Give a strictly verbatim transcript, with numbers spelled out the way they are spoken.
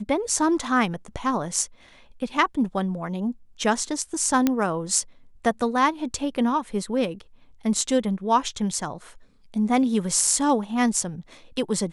been some time at the palace. It happened one morning, just as the sun rose, that the lad had taken off his wig and stood and washed himself, and then he was so handsome it was a